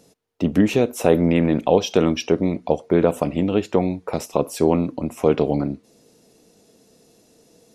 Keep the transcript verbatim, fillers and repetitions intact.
Die Bücher zeigen neben den Ausstellungsstücken auch Bilder von Hinrichtungen, Kastrationen und Folterungen.